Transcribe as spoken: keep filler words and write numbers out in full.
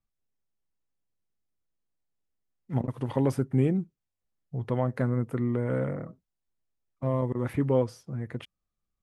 ما انا كنت بخلص اتنين، وطبعا كانت ال اه بيبقى في باص، هي كانت